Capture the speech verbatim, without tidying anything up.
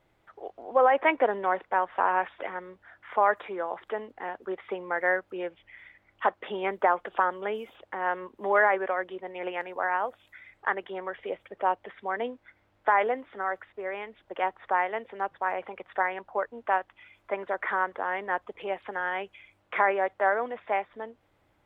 Well, I think that in North Belfast, um, far too often uh, we've seen murder. We've had pain dealt to families, um, more, I would argue, than nearly anywhere else. And again, we're faced with that this morning. Violence, in our experience, begets violence, and that's why I think it's very important that things are calmed down, that the P S N I carry out their own assessment,